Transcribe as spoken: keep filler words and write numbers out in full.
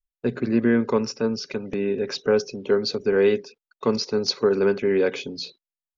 Equilibrium constants can be expressed in terms of the rate constants for elementary reactions.